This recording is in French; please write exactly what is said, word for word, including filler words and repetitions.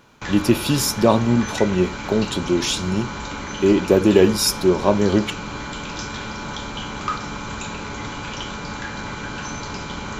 Il était fils d'Arnoul Ier, comte de Chiny, et d'Adélaïs de Ramerupt.